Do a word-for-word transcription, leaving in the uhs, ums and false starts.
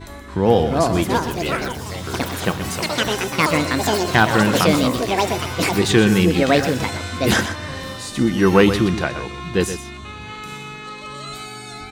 Roll, so we get to the end. Killing someone. Catherine, I'm sorry. They should have named you. You're way too entitled. You're way too entitled. This